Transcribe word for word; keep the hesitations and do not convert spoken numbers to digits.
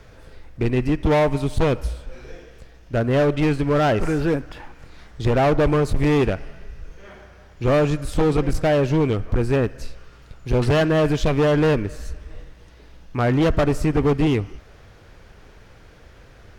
Benedito Alves dos Santos. Daniel Dias de Moraes. Presente. Geraldo Amancio Vieira. Jorge de Souza Biscaia Júnior. Presente. José Anésio Xavier Lemes. Marli Aparecida Godinho.